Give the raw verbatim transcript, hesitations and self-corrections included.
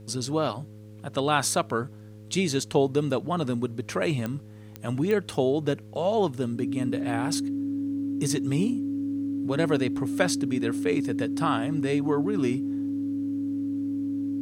as well. At the Last Supper, Jesus told them that one of them would betray him, and we are told that all of them began to ask, "Is it me?" Whatever they professed to be their faith at that time, they were really